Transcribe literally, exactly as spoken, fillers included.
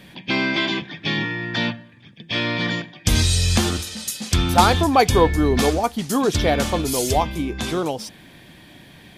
Time for Microbrew, Milwaukee Brewers Chatter from the Milwaukee Journal.